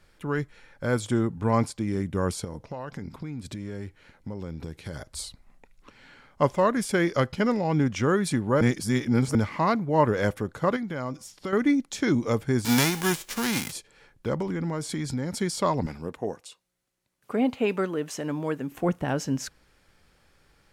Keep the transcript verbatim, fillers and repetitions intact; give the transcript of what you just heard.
as do Bronx D A Darcel Clark and Queens D A Melinda Katz. Authorities say a Kinnelon, New Jersey resident is in hot water after cutting down thirty-two of his neighbor's trees. W N Y C's Nancy Solomon reports. Grant Haber lives in a more than four thousand